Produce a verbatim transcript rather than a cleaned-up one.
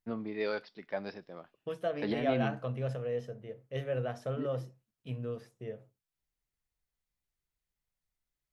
un video explicando ese tema. O sea, Justamente ya iba a hablar ni... contigo sobre eso, tío. Es verdad, son los hindús, tío.